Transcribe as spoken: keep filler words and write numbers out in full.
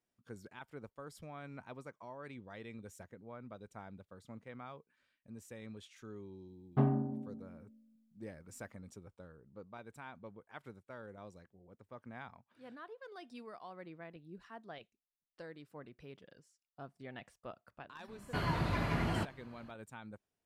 because after the first one, I was like already writing the second one by the time the first one came out, and the same was true for the yeah the second into the third. But by the time, but after the third, I was like, well, what the fuck now? Yeah, not even like you were already writing. You had like thirty, forty pages of your next book. But I was the second one by the time the